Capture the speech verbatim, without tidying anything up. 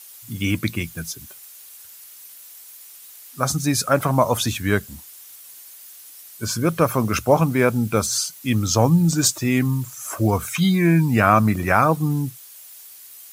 je begegnet sind. Lassen Sie es einfach mal auf sich wirken. Es wird davon gesprochen werden, dass im Sonnensystem vor vielen Jahrmilliarden